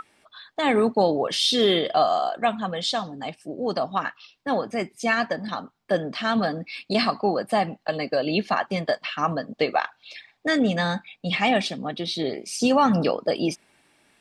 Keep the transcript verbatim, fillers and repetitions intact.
那如果我是呃让他们上门来服务的话，那我在家等他等他们也好过我在呃那个理发店等他们，对吧？那你呢？你还有什么就是希望有的意思？